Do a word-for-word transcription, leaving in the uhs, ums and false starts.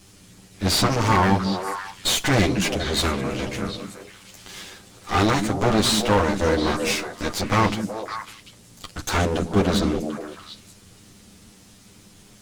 is somehow strange to his own religion. I like a Buddhist story very much. It's about a kind of Buddhism